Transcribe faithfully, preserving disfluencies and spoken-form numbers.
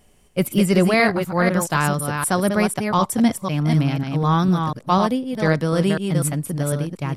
It's easy to wear with affordable styles that celebrate the ultimate family man along with the quality, durability, and sensibility of dad